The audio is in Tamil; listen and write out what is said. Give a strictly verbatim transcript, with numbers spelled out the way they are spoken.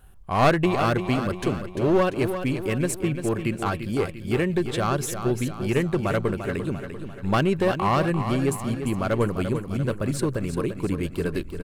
ஆர்டிஆர்பி மற்றும் ஓஆர்எஃப்பி என்எஸ்பி போர்டின் ஆகிய இரண்டு சார்ஸ் கோவி இரண்டு மரபணுக்களையும் மனித ஆர்என்ஏஎஸ்ஈபி மரபணுவையும் இந்த பரிசோதனை முறை குறிவைக்கிறது.